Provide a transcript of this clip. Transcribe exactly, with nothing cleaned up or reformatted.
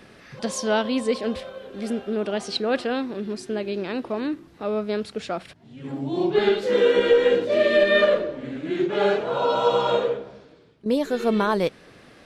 Das war riesig und wir sind nur dreißig Leute und mussten dagegen ankommen, aber wir haben es geschafft. Mehrere Male